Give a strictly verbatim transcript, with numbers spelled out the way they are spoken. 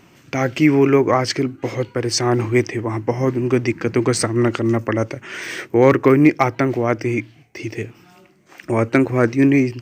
ताकि वो लोग आजकल बहुत परेशान हुए थे, वहाँ बहुत उनको दिक्कतों का सामना करना पड़ा था। और कोई नहीं, आतंकवादी थी थे, और आतंकवादियों ने